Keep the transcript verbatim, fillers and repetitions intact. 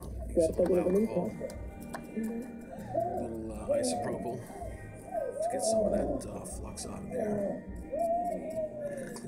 Well, cool. Little uh, isopropyl to get some of that uh, flux out of there.